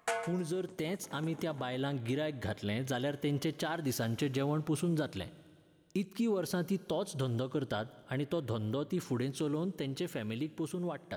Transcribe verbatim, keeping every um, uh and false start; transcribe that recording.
पूण जर तेंच आमी त्या बायलांक गिरायक घातलें जाल्यार तेंचें चार दिसांचें जेवण पसून जातलें. इतकीं वर्सां तीं तोच धंदो करतात आनी तो धंदो तीं फुडें चलोवन तेंचे फॅमिलीक पसून वाडटात.